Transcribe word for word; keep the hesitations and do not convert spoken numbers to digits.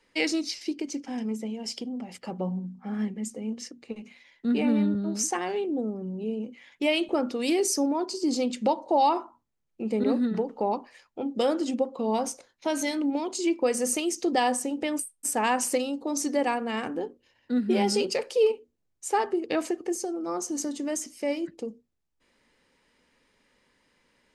E a gente fica tipo, ah, mas aí eu acho que não vai ficar bom. Ai, mas daí não sei o quê. E aí não Uhum, sai, mano. E, e aí, enquanto isso, um monte de gente bocó, entendeu? uhum, Bocó, um bando de bocós, fazendo um monte de coisa sem estudar, sem pensar, sem considerar nada. E a uhum. gente aqui, sabe? Eu fico pensando, nossa, se eu tivesse feito.